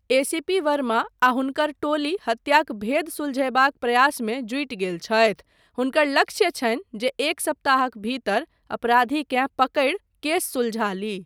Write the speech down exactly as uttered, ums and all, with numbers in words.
ACP Verma आ हुनकर टोली हत्याक भेद सुलझयबाक प्रयासमे जुटि गेल छथि, हुनकर लक्ष्य छनि जे एक सप्ताहक भीतर अपराधीकेँ पकड़ि केस सुलझा ली।